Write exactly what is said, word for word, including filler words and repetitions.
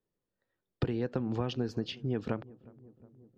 При этом важное значение в рамках